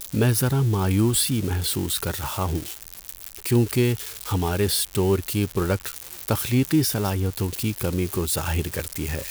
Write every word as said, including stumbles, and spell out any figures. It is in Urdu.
میں ذرا مایوسی محسوس کر رہا ہوں کیونکہ ہمارے اسٹور کی پروڈکٹ تخلیقی صلاحیتوں کی کمی کو ظاہر کرتی ہے۔